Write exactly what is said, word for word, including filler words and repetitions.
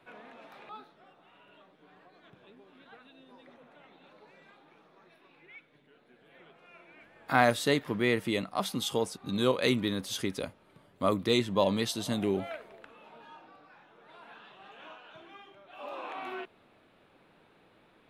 A F C probeerde via een afstandsschot de nul-een binnen te schieten, maar ook deze bal miste zijn doel.